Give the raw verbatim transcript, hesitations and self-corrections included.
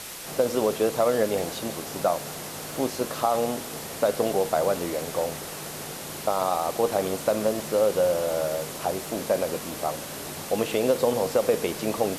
但是我觉得台湾人民很清楚知道，富士康在中国百万的员工，那郭台铭三分之二的财富在那个地方。我们选一个总统是要被北京控